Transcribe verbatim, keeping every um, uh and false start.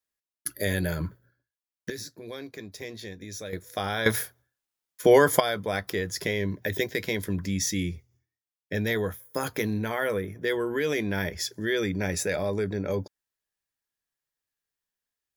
And um, this one contingent, these like five, four or five black kids came. I think they came from D C, and they were fucking gnarly. They were really nice, really nice. They all lived in Oakland.